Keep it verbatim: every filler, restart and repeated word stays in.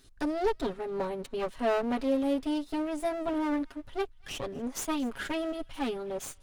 A little remind me of her, my dear lady. You resemble her in complexion, the same creamy paleness,